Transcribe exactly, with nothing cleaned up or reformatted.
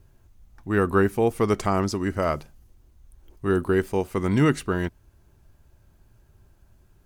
We are grateful for the times that we've had. We are grateful for the new experience.